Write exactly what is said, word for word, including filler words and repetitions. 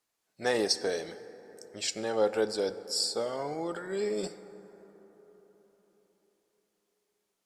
Neiespējami. Viņš nevar redzēt cauri...